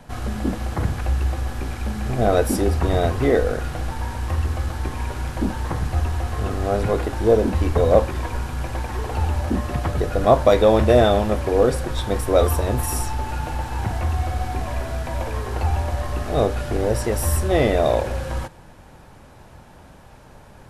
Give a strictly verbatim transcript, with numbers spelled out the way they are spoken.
Now let's see what's beyond here. And might as well get the other people up. Get them up by going down, of course, which makes a lot of sense. Okay, I see a snail.